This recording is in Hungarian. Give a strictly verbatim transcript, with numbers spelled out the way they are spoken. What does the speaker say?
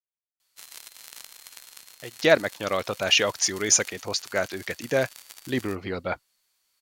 Egy gyermeknyaraltatási akció részeként hoztuk át őket ide, Libreville-be.